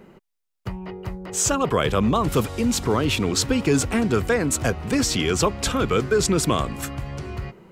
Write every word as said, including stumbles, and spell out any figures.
Celebrate a month of inspirational speakers and events at this year's October Business Month.